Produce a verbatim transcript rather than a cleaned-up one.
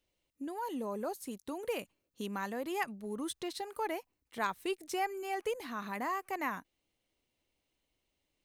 ᱱᱚᱶᱟ ᱞᱚᱞᱚ ᱥᱤᱛᱩᱝ ᱨᱮ ᱦᱤᱢᱟᱞᱚᱭ ᱨᱮᱭᱟᱜ ᱵᱩᱨᱩ ᱥᱴᱮᱥᱚᱱ ᱠᱚᱨᱮ ᱴᱨᱟᱯᱷᱤᱠ ᱡᱮᱹᱢ ᱧᱮᱞᱛᱮᱧ ᱦᱟᱦᱟᱲᱟ ᱟᱠᱟᱱᱟ !